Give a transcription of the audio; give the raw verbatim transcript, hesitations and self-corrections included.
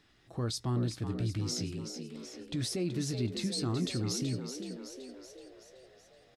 Correspondent for the B B C. Doucet visited Tucson to receive...